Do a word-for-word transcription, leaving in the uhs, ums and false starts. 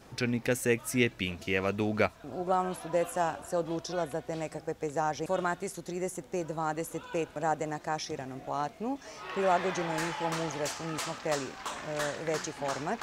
učenika sekcije Pinkijeva duga. Uglavnom su deca se odlučila za te nekakve pejzaže. Formati su trideset pet dvadeset pet, rade na kaširanom platnu, prilagođeno je njihovom uzrastu, nismo hteli veći format.